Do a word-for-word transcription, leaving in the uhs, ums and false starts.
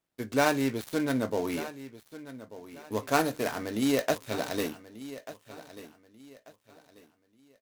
استدلالي بالسنة النبوية، وكانت العملية أسهل علي.